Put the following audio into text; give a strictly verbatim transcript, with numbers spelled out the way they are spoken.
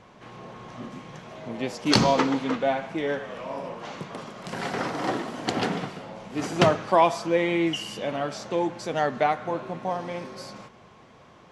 We'll just keep on moving back here. This is our cross lays and our stokes and our backboard compartments.